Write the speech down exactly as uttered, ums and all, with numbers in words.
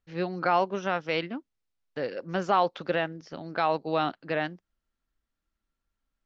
Vi um galgo já velho, de- mas alto, grande, um galgo a- grande.